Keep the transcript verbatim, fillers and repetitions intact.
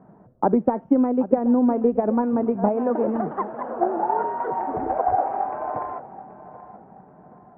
अभी साक्षी मलिक, अनु मलिक, अरमान मलिक भाई लोग हैं ना।